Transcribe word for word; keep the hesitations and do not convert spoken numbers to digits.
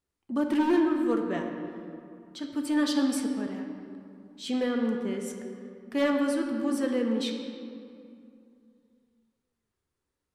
Bătrânelul vorbea, cel puțin așa mi se părea, și mi-amintesc că i-am văzut buzele mișcă.